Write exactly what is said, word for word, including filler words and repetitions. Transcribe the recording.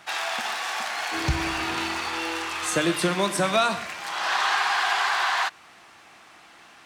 Salut tout le monde, ça va?